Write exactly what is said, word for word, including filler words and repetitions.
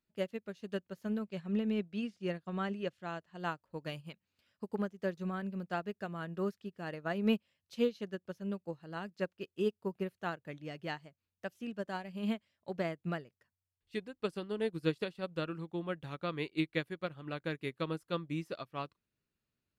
Cafe पर शिद्दत पसंदों के हमले में बीस यरगमाली अफराद हलाक हो गए हैं। हुकूमती तर्जुमान के मुताबिक कमांडोज की कार्रवाई में छह शिद्दत पसंदों को हलाक जबकि एक को गिरफ्तार कर लिया गया है। तफसील बता रहे हैं उबैद मलिक। शिद्दत पसंदों ने गुज़श्ता शब दारुल हुकूमत ढाका में एक कैफे पर हमला करके कम अज कम बीस अफराद